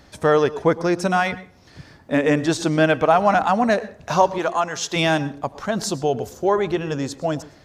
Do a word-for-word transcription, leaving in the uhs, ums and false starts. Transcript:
fairly quickly tonight in, in just a minute, but I want to I want to help you to understand a principle before we get into these points.